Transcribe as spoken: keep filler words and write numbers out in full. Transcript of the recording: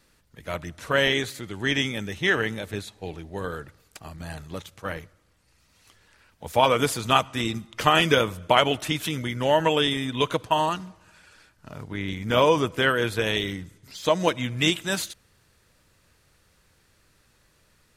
May God be praised through the reading and the hearing of his holy word. Amen. Let's pray. Well, Father, this is not the kind of Bible teaching we normally look upon. Uh, we know that there is a somewhat uniqueness